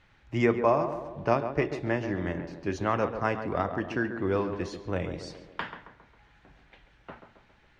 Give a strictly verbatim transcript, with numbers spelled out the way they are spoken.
The above dot pitch measurement does not apply to aperture grille displays.